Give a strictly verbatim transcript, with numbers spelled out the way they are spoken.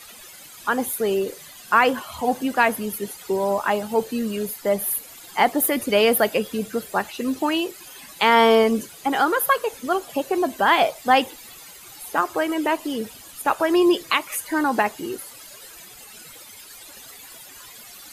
honestly, I hope you guys use this tool. I hope you use this episode today as like a huge reflection point and, and almost like a little kick in the butt. Like, stop blaming Becky. Stop blaming the external Beckys.